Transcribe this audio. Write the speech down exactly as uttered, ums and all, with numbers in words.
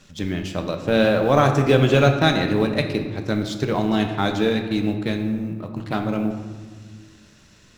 جميل إن شاء الله. فوراها تلقى مجالات ثانية اللي هو الأكل، حتى لمّا تشتري أونلاين حاجة أكيد ممكن أكو الكاميرا مو